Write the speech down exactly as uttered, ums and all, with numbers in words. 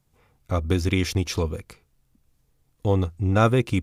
a bezriešný človek. On naveky